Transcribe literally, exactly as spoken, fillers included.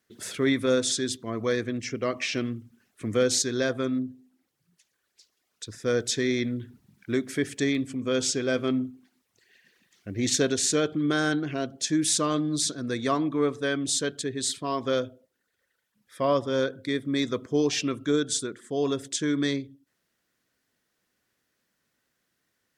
three verses by way of introduction, from verse eleven to thirteen. Luke fifteen from verse eleven. And he said, a certain man had two sons, and the younger of them said to his father, Father, give me the portion of goods that falleth to me.